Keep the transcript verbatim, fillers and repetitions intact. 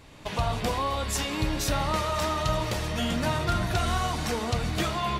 把我紧找，你那么好，我